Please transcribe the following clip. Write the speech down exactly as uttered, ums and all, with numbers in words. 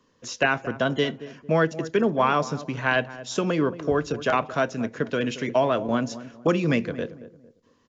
staff redundant. Moritz, it's been a while since we had so many reports of job cuts in the crypto industry all at once. What do you make of it?